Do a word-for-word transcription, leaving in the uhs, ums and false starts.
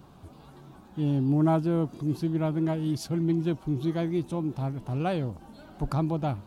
예, 문화적 풍습이라든가 이 설명적 풍습이 좀 달라요. 북한보다.